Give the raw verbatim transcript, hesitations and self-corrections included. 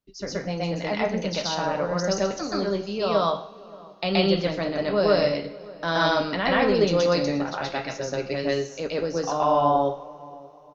certain things, and everything gets shot out of order, so it doesn't really feel any different than it would. Um, and I really enjoyed doing the flashback episode because it, it was all